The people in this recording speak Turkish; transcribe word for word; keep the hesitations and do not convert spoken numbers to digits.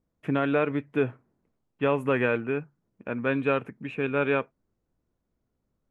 Finaller bitti. Yaz da geldi. Yani bence artık bir şeyler yap.